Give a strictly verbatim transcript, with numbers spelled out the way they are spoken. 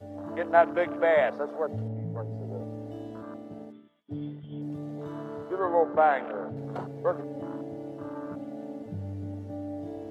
Getting that big bass. That's what the difference it is. Give it a little bang there. Work it.